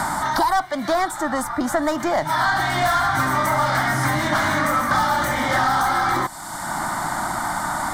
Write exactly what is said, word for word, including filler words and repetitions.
get up and dance to this piece, and they did.